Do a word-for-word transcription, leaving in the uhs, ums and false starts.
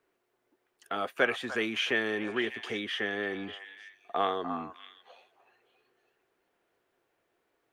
uh, fetishization, reification, um,